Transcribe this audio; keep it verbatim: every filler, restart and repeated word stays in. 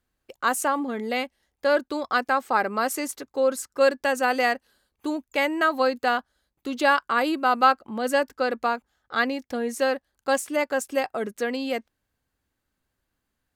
आसा म्हणलें तर तूं आतां फार्मासिस्ट कोर्स करता जाल्यार तूं केन्ना वयता तुज्या आई बाबाक मजत करपाक आनी थंयसर कसले कसले अडचणी येत